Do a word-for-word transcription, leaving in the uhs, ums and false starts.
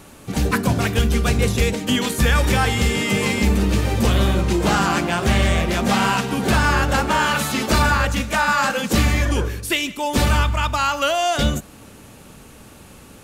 A cobra grande vai mexer e o céu cair. Quando a galera é batucada na cidade, garantido, sem comprar pra balança.